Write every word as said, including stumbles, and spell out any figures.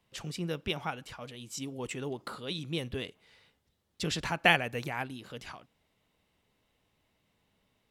重新的变化的调整，以及我觉得我可以面对就是它带来的压力和挑战。